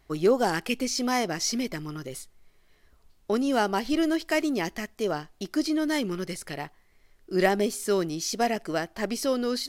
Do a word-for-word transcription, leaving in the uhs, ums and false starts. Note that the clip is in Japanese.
夜が明けてしまえば閉めたものです。鬼は真昼の光に当たっては育児のないものですから、恨めしそうにしばらくは旅僧の後